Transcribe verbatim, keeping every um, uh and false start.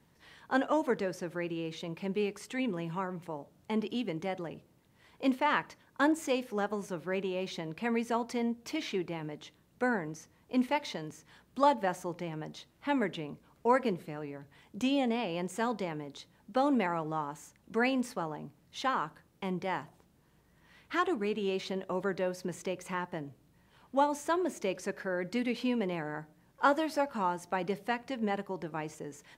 An overdose of radiation can be extremely harmful and even deadly. In fact, unsafe levels of radiation can result in tissue damage, burns, infections, blood vessel damage, hemorrhaging, organ failure, D N A and cell damage, bone marrow loss, brain swelling, shock, and death. How do radiation overdose mistakes happen? While some mistakes occur due to human error, others are caused by defective medical devices